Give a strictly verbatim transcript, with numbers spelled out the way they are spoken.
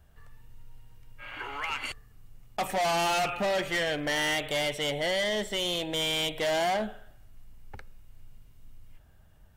अफवाह पुश मैं कैसे हंसी में का